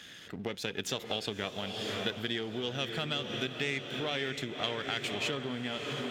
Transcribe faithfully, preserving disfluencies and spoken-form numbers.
website itself also got one. That video will have come out the day prior to our actual show going out.